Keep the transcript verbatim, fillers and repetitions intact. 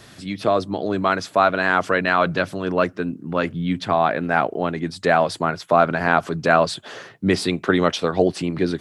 Utah's only minus five and a half right now. I definitely like the like Utah in that one against Dallas minus five and a half, with Dallas missing pretty much their whole team because of